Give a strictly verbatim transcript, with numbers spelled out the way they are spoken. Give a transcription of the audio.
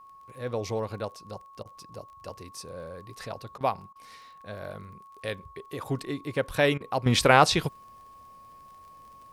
He, wel zorgen dat, dat, dat, dat, dat dit, uh, dit geld er kwam. Um, en goed, ik, ik heb geen administratie gevonden.